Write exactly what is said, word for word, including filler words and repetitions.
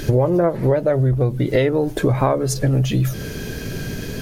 I wonder whether we will be able to harvest energy